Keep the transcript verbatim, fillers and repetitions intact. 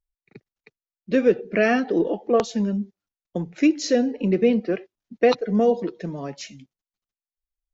Der wurdt praat oer oplossingen om fytsen yn de winter better mooglik te meitsjen.